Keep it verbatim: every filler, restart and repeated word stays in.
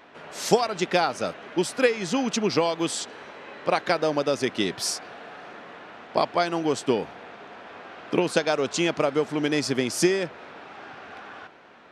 Fora de casa, os três últimos jogos para cada uma das equipes. Papai não gostou. Trouxe a garotinha para ver o Fluminense vencer.